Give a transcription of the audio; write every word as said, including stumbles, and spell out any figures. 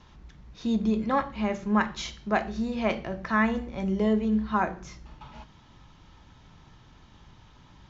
he did not have much but he had a kind and loving heart